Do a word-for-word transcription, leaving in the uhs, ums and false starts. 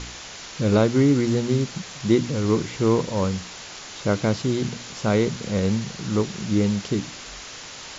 the library recently did a roadshow on Sarkasi Said and Look Yan Kit